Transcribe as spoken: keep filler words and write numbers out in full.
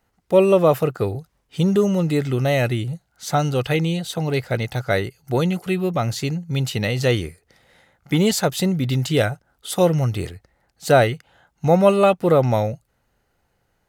पल्लवाफोरखौ हिन्दू मन्दिर लुनायारि सानज'थाइनि संरैखानि थाखाय बयनिख्रुइबो बांसिन मिन्थिनाय जायो, बिनि साबसिन बिदिन्थिया शोर मन्दिर, जाय ममल्लापुरमाव